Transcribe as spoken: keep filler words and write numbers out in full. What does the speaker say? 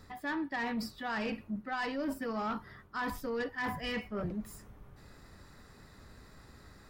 Sometimes dried bryozoa are sold as air ferns.